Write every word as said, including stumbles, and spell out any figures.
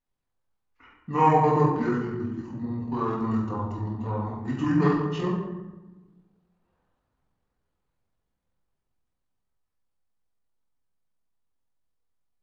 No, vado a piedi perché comunque non è tanto lontano. E tu invece?